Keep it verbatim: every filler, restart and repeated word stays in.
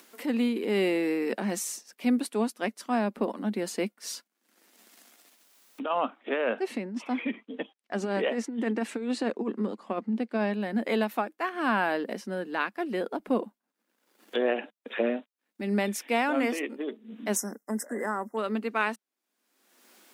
kan lide øh, at have kæmpe store striktrøjer på, når de har sex. Nå, ja. Det findes der. Altså, ja. Det er sådan den der følelse af uld mod kroppen, det gør et eller andet. Eller folk, der har altså noget lak og læder på. Ja, ja. Men man skal jo Nå, næsten... Det, det... Altså, undskyld, jeg afbryder, men det er bare...